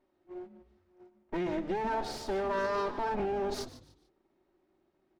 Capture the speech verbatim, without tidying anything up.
اهدنا الصراط المستقيم